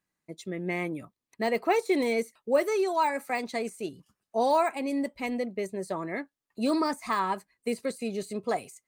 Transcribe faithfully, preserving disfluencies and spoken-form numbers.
management manual. Now, the question is, whether you are a franchisee or an independent business owner, you must have these procedures in place.